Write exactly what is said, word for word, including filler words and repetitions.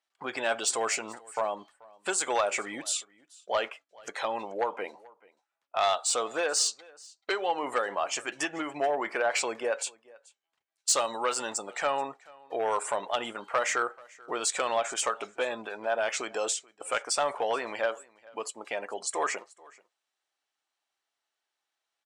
We can have distortion from physical attributes, like the cone warping. Uh, so this, it won't move very much. If it did move more, we could actually get some resonance in the cone, or from uneven pressure, where this cone will actually start to bend, and that actually does affect the sound quality, and we have what's mechanical distortion.